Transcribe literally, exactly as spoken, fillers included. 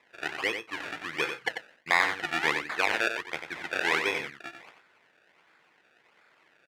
progetti studio, ma anche di realizzare e partecipare a eventi.